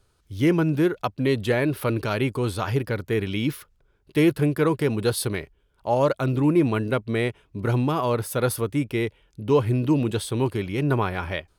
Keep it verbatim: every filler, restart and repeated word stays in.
یہ مندر اپنے جین فنکاری کو ظاہر کرتے ریلیف، تیرتھنکروں کے مجسمے اور اندرونی منڈپ میں برہما اور سرسوتی کے دو ہندو مجسموں کے لیے نمایاں ہے۔